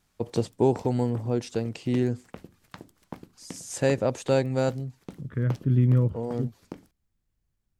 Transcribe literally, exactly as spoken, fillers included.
ob das Bochum und Holstein Kiel safe absteigen werden. Okay, die liegen ja auch. Und